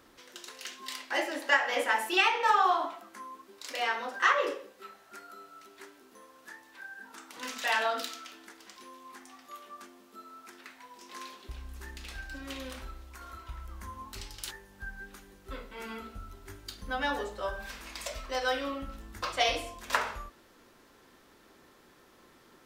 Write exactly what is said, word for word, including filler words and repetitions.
¡Ay, se está deshaciendo! Veamos. ¡Ay! Perdón. Mm. Mm-mm. No me gustó. Le doy un seis.